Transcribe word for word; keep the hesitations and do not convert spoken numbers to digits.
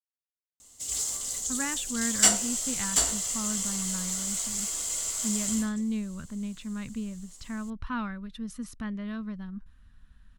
A rash word or a hasty act was followed by annihilation, and yet none knew what the nature might be of this terrible power which was suspended over them.